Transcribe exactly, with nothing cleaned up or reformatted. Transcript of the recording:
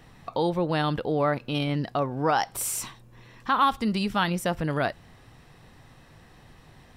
overwhelmed or in a rut. How often do you find yourself in a rut?